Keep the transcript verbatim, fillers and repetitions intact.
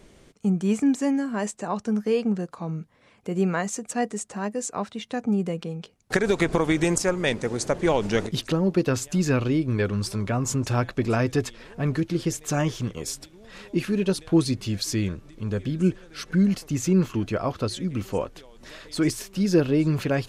In diesem Sinne heißt er auch den Regen willkommen, der die meiste Zeit des Tages auf die Stadt niederging. Ich glaube, dass dieser Regen, der uns den ganzen Tag begleitet, ein göttliches Zeichen ist. Ich würde das positiv sehen. In der Bibel spült die Sintflut ja auch das Übel fort. So ist dieser Regen vielleicht